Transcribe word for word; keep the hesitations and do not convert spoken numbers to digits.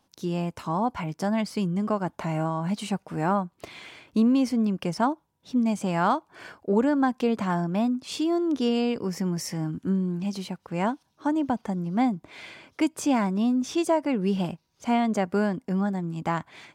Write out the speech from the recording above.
기에 더 발전할 수 있는 것 같아요 해주셨고요. 임미수님께서 힘내세요. 오르막길 다음엔 쉬운 길 웃음 웃음 음 해주셨고요. 허니버터님은 끝이 아닌 시작을 위해 사연자분 응원합니다.